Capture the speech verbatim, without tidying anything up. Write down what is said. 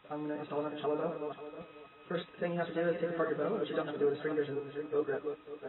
I'm going to install another shallow bow. First thing you have to do is take apart your bow, which you don't have to do with a string, there's a bow grip.